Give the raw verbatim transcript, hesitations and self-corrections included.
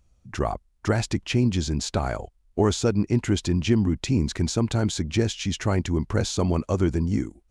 drop, drastic changes in style, or a sudden interest in gym routines can sometimes suggest she's trying to impress someone other than you.